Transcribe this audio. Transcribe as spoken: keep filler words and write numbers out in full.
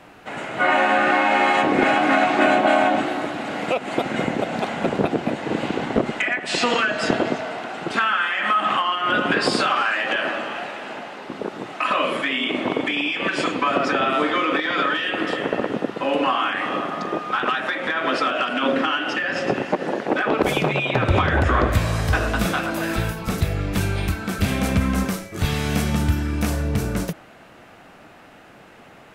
Excellent time on this side of the beams, but uh, we go to the other end. Oh my. I, I think that was a, a no contest. That would be the uh, fire truck.